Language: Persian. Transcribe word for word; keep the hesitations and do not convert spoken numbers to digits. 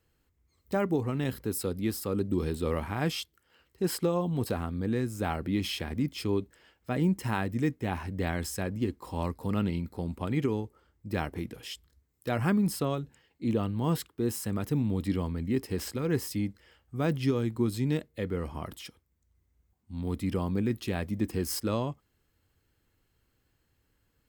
در بحران اقتصادی سال دو هزار و هشت تسلا متحمل ضربه شدید شد و این تعدیل ده درصدی کارکنان این کمپانی رو در پی داشت. در همین سال ایلان ماسک به سمت مدیرعاملی تسلا رسید و جایگزین ابرهارد شد. مدیرعامل جدید تسلا